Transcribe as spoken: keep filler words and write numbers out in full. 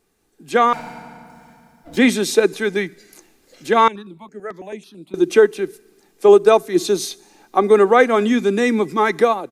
John, Jesus said through the, John in the book of Revelation to the church of Philadelphia, says, I'm going to write on you the name of my God.